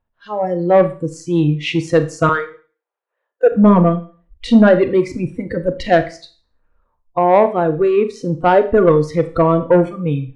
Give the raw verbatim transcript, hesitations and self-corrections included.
"How I love the sea," she said, sighing. "But, Mamma, tonight it makes me think of a text. All thy waves and thy billows have gone over me.